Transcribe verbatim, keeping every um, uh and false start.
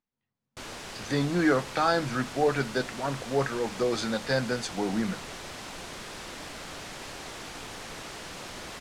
The New York Times reported that one quarter of those in attendance were women.